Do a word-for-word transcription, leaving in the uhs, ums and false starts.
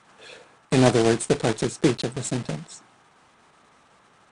In other words, the parts of speech of the sentence.